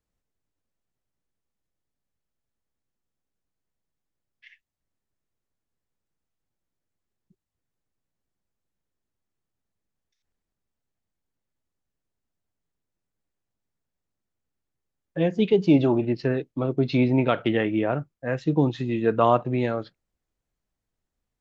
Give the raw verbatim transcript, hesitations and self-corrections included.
ऐसी क्या चीज होगी जिससे मतलब कोई चीज नहीं काटी जाएगी यार? ऐसी कौन सी चीज है? दांत भी है उसके।